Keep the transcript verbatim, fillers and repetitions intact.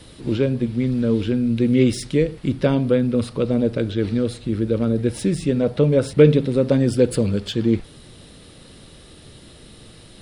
urzędy gminne, urzędy miejskie i tam będą składane także wnioski i wydawane decyzje, natomiast będzie to zadanie zlecone, czyli